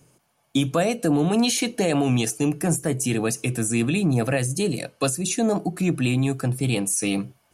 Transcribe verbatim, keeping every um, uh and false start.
И поэтому мы не считаем уместным констатировать это заявление в разделе, посвященном укреплению Конференции.